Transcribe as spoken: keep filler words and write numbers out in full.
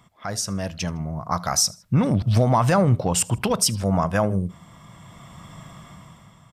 hai să mergem acasă. Nu, vom avea un cost, cu toții vom avea un